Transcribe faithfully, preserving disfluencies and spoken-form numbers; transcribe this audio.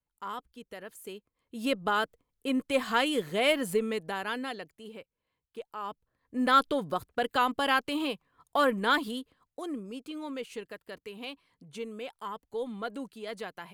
آپ کی طرف سے یہ بات انتہائی غیر ذمہ دارانہ لگتی ہے کہ آپ نہ تو وقت پر کام پر آتے ہیں اور نہ ہی ان میٹنگوں میں شرکت کرتے ہیں جن میں آپ کو مدعو کیا جاتا ہے۔